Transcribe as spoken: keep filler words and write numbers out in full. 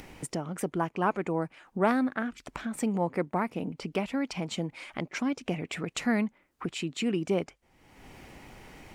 His dogs, a black Labrador, ran after the passing walker barking to get her attention and tried to get her to return, which she duly did.